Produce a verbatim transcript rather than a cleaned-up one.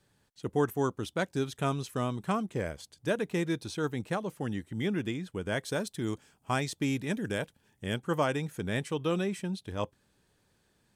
Support for Perspectives comes from Comcast, dedicated to serving California communities with access to high-speed internet and providing financial donations to help